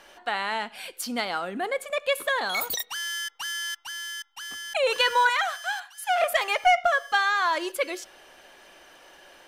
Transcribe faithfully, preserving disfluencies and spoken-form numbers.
오빠, 지나야 얼마나 지났겠어요? 이게 뭐야? 세상에, 페퍼 아빠, 이 책을